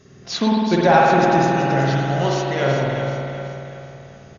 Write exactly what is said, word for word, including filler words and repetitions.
Zug bedarf es des Engagements der